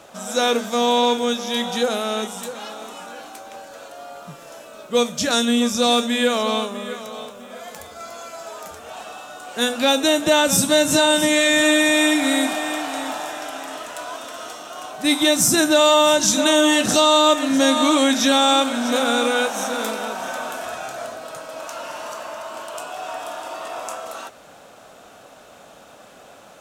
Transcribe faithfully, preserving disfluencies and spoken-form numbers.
ظرفامو شکست گفت کنیزا بیا انقدر دست بزنید دیگه صداش نمیخوام به گوشم برسه.